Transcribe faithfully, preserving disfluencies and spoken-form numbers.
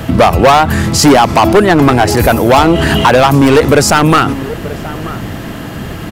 bahwa siapapun yang menghasilkan uang adalah milik bersama.